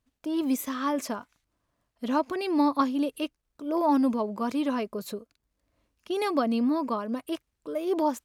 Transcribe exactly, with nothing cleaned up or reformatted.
कति विशाल छ र पनि म अहिले एक्लो अनुभव गरिरहेको छु किनभने म घरमा एक्लै बस्दिनँ।